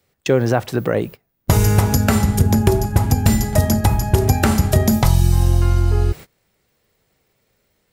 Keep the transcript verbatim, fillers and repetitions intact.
Join us after the break.